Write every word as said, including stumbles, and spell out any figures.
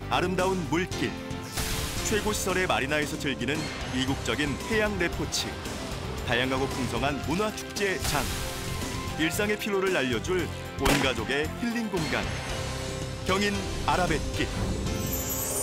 아름다운 물길, 최고 시설의 마리나에서 즐기는 이국적인 해양 레포츠, 다양하고 풍성한 문화축제 장, 일상의 피로를 날려줄 온 가족의 힐링 공간, 경인 아라뱃길.